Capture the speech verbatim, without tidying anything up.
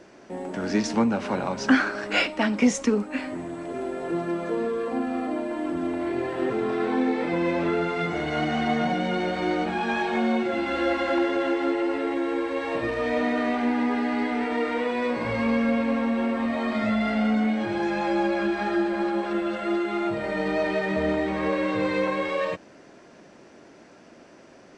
Du siehst wundervoll aus. Ach, dankest du.